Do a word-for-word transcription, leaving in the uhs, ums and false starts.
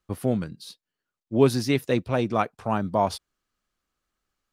performance was as if they played like prime Barcelona.